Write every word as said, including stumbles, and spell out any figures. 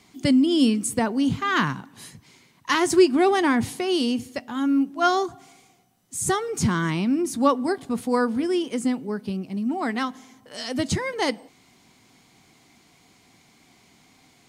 the needs that we have. As we grow in our faith, um, well, sometimes what worked before really isn't working anymore. Now, uh, the term that